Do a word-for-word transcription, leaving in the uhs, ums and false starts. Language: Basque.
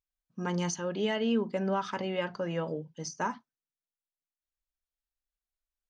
Baina zauriari ukendua jarri beharko diogu, ezta?